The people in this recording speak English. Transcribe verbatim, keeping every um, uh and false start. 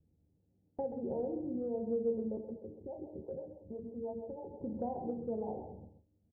At the end, you are given a message of transfer, which you are told to God with your life.